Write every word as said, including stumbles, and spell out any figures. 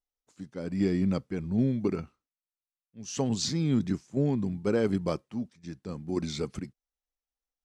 ficaria aí na penumbra, um sonzinho de fundo, um breve batuque de tambores africanos.